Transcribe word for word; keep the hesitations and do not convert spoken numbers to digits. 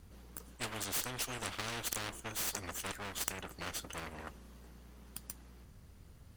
It was essentially the highest office in the federal state of Macedonia.